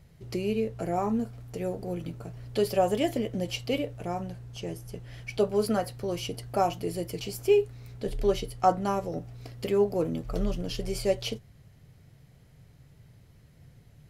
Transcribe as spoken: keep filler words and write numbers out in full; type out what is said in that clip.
четыре равных треугольника. То есть разрезали на четыре равных части. Чтобы узнать площадь каждой из этих частей, то есть площадь одного треугольника, нужно шестьдесят четыре